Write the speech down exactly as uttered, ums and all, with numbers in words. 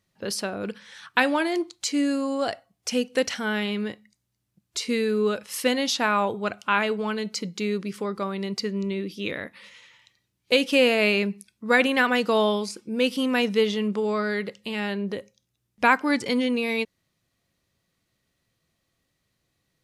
episode, I wanted to take the time to finish out what I wanted to do before going into the new year, aka writing out my goals, making my vision board, and backwards engineering